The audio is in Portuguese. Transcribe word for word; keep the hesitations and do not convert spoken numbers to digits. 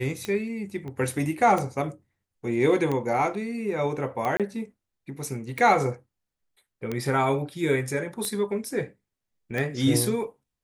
agência e, tipo, participei de casa, sabe? Foi eu, advogado e a outra parte, tipo assim, de casa. Então isso era algo que antes era impossível acontecer, né? E Sim. isso